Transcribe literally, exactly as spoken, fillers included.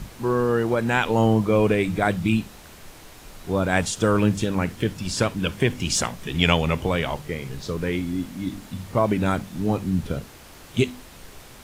It wasn't that long ago they got beat, what, at Sterlington, like fifty-something to fifty-something, you know, in a playoff game. And so they you, probably not wanting to get